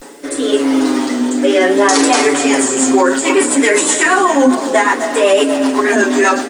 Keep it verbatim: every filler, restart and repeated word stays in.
And uh, you have your chance to score tickets to their show that day. We're going to hook you up.